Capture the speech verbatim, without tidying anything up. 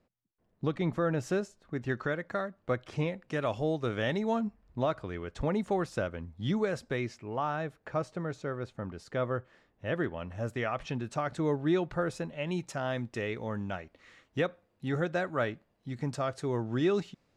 Looking for an assist with your credit card but can't get a hold of anyone? Luckily, with twenty-four seven U S-based live customer service from Discover, everyone has the option to talk to a real person anytime, day or night. Yep, you heard that right. You can talk to a real